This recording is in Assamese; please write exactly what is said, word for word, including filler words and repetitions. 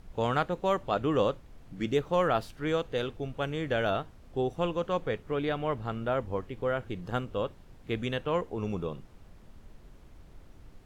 কৰ্ণাটকৰ পাদুৰত বিদেশৰ ৰাষ্ট্ৰীয় তেল কোম্পানীৰ দ্বাৰা কৌশলগত পেট্ৰলিয়ামৰ ভাণ্ডাৰ ভৰ্তি কৰাৰ সিদ্ধান্তত কেবিনেটৰ অনুমোদন